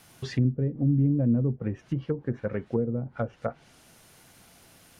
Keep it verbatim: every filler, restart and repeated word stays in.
siempre un bien ganado prestigio que se recuerda hasta